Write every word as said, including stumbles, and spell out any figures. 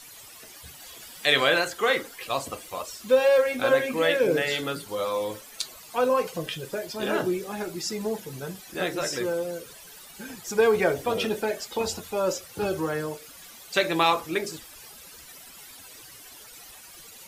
Anyway, that's great. Clusterfuss. Very, very and a great good. name as well. I like Function Effects. I yeah. hope we I hope we see more from them. Yeah, exactly. Uh, so there we go. Function yeah. Effects, Clusterfuss, Third Rail. Check them out. Links.